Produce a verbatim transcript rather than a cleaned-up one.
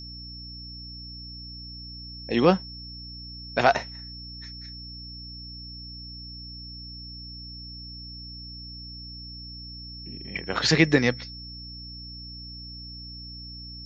ايوه. لا. ده رخيصه جدا يا ابني.